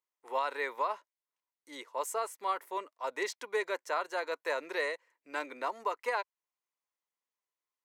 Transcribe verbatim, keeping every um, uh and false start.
ವಾರೇ ವಾಹ್! ಈ ಹೊಸ ಸ್ಮಾರ್ಟ್ಫೋನ್ ಅದೆಷ್ಟ್ ಬೇಗ ಚಾರ್ಜ್ ಆಗತ್ತೆ ಅಂದ್ರೆ ನಂಗ್ ನಂಬಕ್ಕೇ